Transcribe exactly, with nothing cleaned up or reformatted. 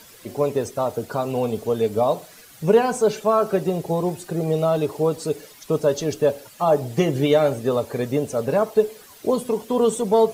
contestată canonico-legal, vrea să-și facă din corupți, criminali, hoți și toți aceștia devianți de la credința dreaptă o structură subalternă.